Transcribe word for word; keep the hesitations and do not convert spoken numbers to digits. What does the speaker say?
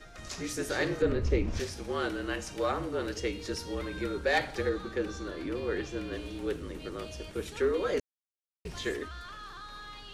She says, I'm gonna take just one, and I said, well, I'm gonna take just one and give it back to her because it's not yours, and then he wouldn't leave her alone, so I pushed her away. Sure.